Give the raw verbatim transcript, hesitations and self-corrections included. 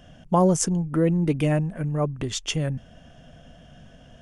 Mollison grinned again and rubbed his chin.